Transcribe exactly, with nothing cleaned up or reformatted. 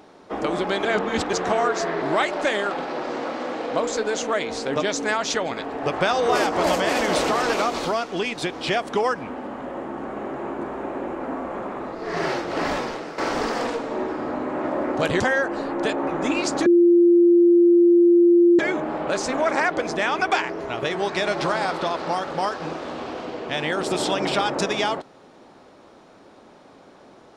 Those have been his cars right there most of this race. They're the, just now showing it. The bell lap, and the man who started up front leads it, Jeff Gordon. But here, the, these two, let's see what happens down the back. Now they will get a draft off Mark Martin. And here's the slingshot to the out.